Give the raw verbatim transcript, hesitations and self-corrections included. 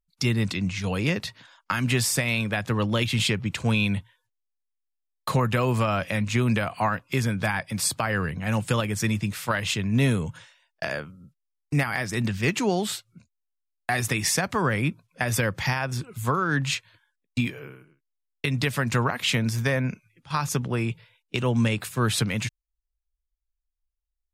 didn't enjoy it. I'm just saying that the relationship between Cordova and Junda aren't isn't that inspiring. I don't feel like it's anything fresh and new. Uh, now, as individuals, as they separate, as their paths verge you, in different directions, then possibly it'll make for some interesting.